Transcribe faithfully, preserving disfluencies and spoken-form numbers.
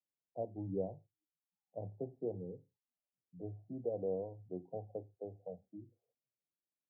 Abouya, impressionné, décide alors de consacrer son fils